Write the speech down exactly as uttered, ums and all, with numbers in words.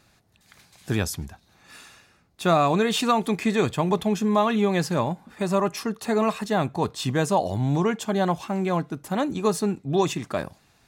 드렸습니다. 자, 오늘의 시사엉뚱 퀴즈. 정보통신망을 이용해서요, 회사로 출퇴근을 하지 않고 집에서 업무를 처리하는 환경을 뜻하는 이것은 무엇일까요?